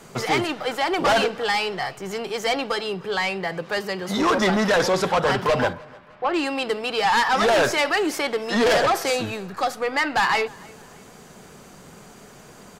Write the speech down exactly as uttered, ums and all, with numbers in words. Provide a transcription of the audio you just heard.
Is, any, is anybody but, implying that? Is, in, is anybody implying that the president just... You, the media, is also part of the problem. What do you mean the media? I, I, when, yes. you say, when you say the media, yes. I'm not saying you, because remember, I...